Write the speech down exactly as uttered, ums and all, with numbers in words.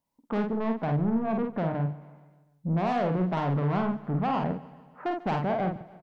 Continuó para niña de Toro. Narrated by Laurence Bouvard for Saga X.